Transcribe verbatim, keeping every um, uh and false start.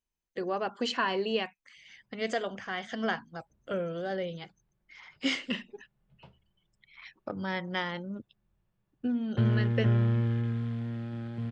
หรือว่าแบบผู้ชายเรียกมันก็จะลงท้ายข้างหลังแบบเอออะไรเงี้ยประมาณนั้นอืมอืมมันเป็น